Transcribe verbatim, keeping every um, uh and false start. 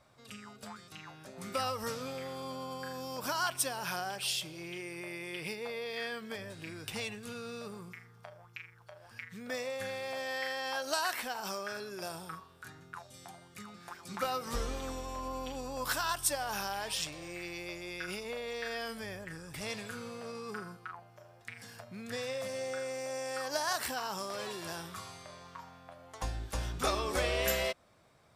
Baruch atah Hashem Elokeinu Melech haolam Baruch atah Hashem Elokeinu Melech haolam